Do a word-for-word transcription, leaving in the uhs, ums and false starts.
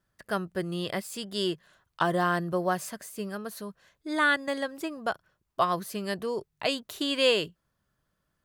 Company ꯑꯁꯤꯒꯤ ꯑꯔꯥꯟꯕ ꯋꯥꯁꯛꯁꯤꯡ ꯑꯃꯁꯨꯡ ꯂꯥꯟꯅ ꯂꯝꯖꯤꯡꯕ ꯄꯥꯎꯁꯤꯡ ꯑꯗꯨ ꯑꯩ ꯈꯤꯔꯦ꯫